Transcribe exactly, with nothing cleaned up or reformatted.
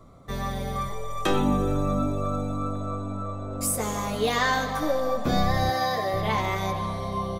Sayangku berani